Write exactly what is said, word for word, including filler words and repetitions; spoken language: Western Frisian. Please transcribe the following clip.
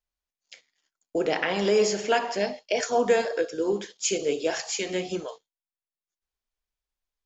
Oer de einleaze flakte echode it lûd tsjin de jacht tsjin de himel.